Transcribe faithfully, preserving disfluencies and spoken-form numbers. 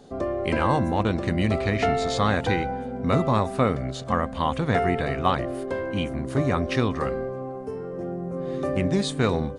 In our modern communication society, mobile phones are a part of everyday life, even for young children. In this film,